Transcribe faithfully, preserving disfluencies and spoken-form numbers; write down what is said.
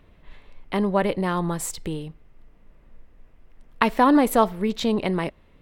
and what it now must be. I found myself reaching in my